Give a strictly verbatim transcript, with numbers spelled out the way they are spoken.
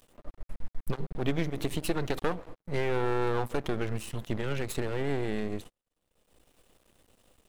Non, au début je m'étais fixé vingt-quatre heures et euh, en fait bah, je me suis senti bien, j'ai accéléré et